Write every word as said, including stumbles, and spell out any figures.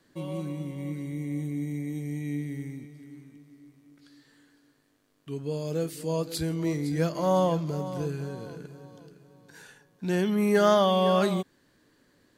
دوباره فاطمیه آمده نمیای